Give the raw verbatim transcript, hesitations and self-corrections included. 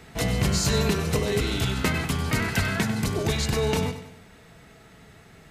Sing and play.